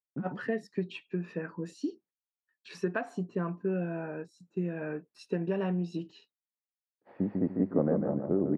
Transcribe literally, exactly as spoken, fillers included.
Après, ce que tu peux faire aussi, je sais pas si tu es un peu, heu, si tu es, heu, si tu aimes bien la musique? Si, si, si, quand même un peu, oui.